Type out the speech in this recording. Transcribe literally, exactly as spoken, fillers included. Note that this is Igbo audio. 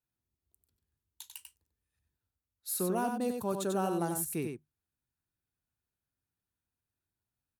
Sorabe cultural landscape.